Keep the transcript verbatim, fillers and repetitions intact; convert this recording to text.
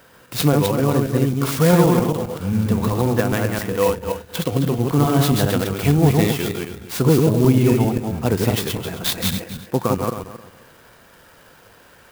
ってしまえば我々全員クソ野郎のと言っても過言ではないんですけど、ちょっと本当僕の話になっちゃうんですけど、剣王選手、すごい思い入れのある選手でございまして、僕はあの